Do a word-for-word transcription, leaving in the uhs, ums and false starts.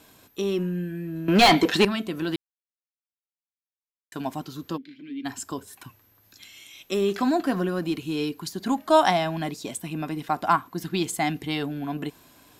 E niente, praticamente ve lo dico, insomma ho fatto tutto di nascosto. E comunque volevo dire che questo trucco è una richiesta che mi avete fatto. Ah, questo qui è sempre un ombretto.